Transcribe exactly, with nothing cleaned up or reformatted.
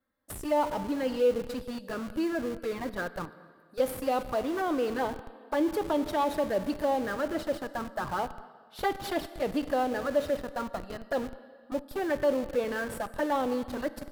तस्य अभिनये रुचिः गम्भीररूपेण जातम्, यस्य परिणामेन पञ्चपञ्चाशदधिकनवदशशतंतः षट्षष्ट्यधिकनवदशशतं पर्यन्तं मुख्यनटरूपेण सफलानि चलच्चित्राणि